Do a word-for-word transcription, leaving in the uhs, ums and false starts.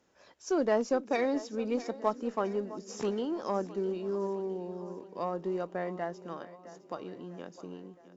So does your parents really supportive on you singing, or do you or do your parent does not support you in your singing?